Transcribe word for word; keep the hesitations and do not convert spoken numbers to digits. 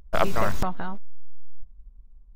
Up north.